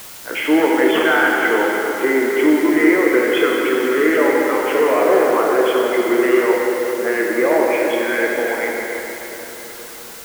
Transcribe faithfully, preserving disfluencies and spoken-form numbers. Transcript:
suo messaggio che il giubileo deve essere un giubileo non solo a Roma, deve essere un giubileo nelle diocesi, nelle comunità.